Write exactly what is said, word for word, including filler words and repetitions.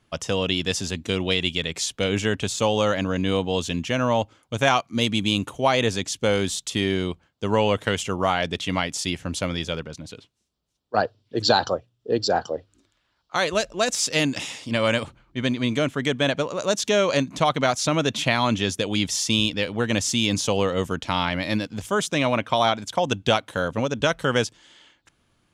volatility. This is a good way to get exposure to solar and renewables in general without maybe being quite as exposed to the roller coaster ride that you might see from some of these other businesses. Right. Exactly. Exactly. All right. Let, let's, and, you know, I know we've been, we've been going for a good minute, but let's go and talk about some of the challenges that we've seen, that we're going to see in solar over time. And the first thing I want to call out, it's called the duck curve. And what the duck curve is,